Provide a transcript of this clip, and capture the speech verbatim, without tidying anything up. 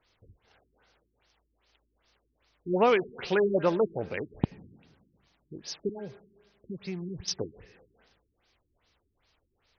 Although it's cleared a little bit, it's still pretty misty.